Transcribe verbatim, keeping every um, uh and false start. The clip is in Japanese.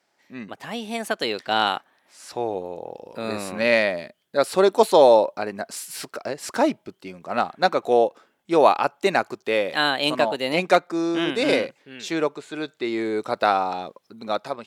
うん、まあ、大変さというか、そうですね、うん、だからそれこそあれなスカ、スカイプっていうんかな、なんかこう要は会ってなくて、あ遠隔でね、遠隔で収録するっていう方が多分